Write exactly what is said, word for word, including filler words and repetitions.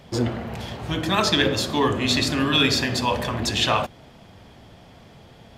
We can ask you about the score review system. It really seems to like come into sharp